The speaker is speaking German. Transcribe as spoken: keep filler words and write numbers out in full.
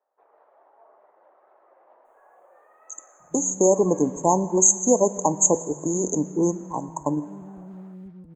Ich werde mit dem Fernbus direkt am Z E B in Ulm ankommen.